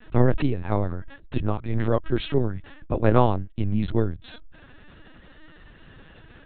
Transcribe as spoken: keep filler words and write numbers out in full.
Dorothea, however, did not interrupt her story, but went on in these words.